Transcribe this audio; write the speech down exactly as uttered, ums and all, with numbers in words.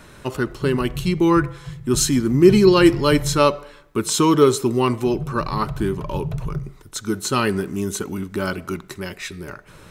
If I play my keyboard, you'll see the MIDI light lights up, but so does the one volt per octave output. It's a good sign. That means that we've got a good connection there.